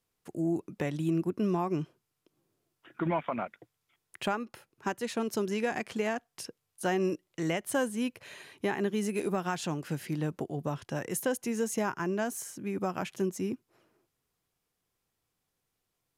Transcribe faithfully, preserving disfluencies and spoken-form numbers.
U Berlin. Guten Morgen. Guten Morgen, Frau Naht. Trump hat sich schon zum Sieger erklärt. Sein letzter Sieg, ja eine riesige Überraschung für viele Beobachter. Ist das dieses Jahr anders? Wie überrascht sind Sie?